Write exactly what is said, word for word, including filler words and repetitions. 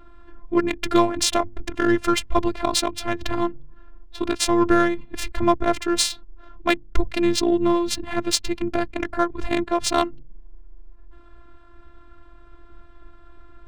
Wouldn't it to go and stop at the very first public house outside the town, so that Sowerberry, if you come up after us, might poke in his old nose and have us taken back in a cart with handcuffs on?